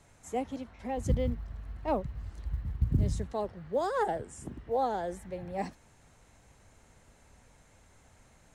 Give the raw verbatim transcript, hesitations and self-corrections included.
executive president, oh, Mister Falk was, was being the